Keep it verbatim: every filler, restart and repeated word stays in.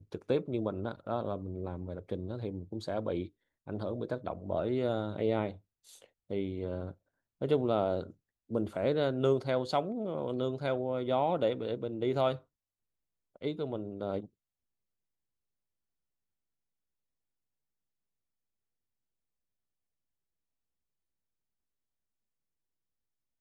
trực tiếp như mình đó, đó là mình làm về lập trình đó, thì mình cũng sẽ bị ảnh hưởng, bị tác động bởi uh, a i. Thì uh, nói chung là mình phải nương theo sóng, nương theo gió để để mình đi thôi. Ý của mình uh,